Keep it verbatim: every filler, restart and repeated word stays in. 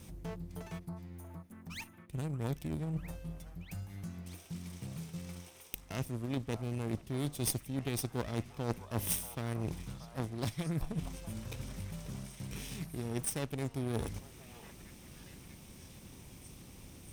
Can I mark you again? I have a really bad memory too. Just a few days ago I thought a fan of land. Yeah, it's happening to me.